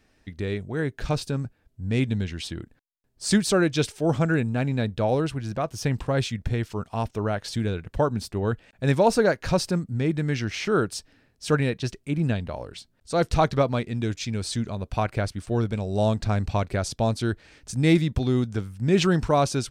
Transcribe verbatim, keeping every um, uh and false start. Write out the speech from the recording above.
day, wear a custom made-to-measure suit. Suits start at just four hundred ninety-nine dollars, which is about the same price you'd pay for an off-the-rack suit at a department store. And they've also got custom made-to-measure shirts starting at just eighty-nine dollars. So I've talked about my Indochino suit on the podcast before. They've been a long-time podcast sponsor. It's navy blue. The measuring process